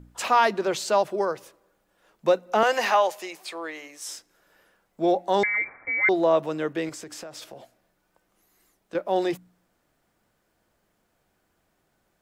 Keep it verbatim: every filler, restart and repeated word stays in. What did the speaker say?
tied to their self-worth. But unhealthy threes will only feel love when they're being successful. They're only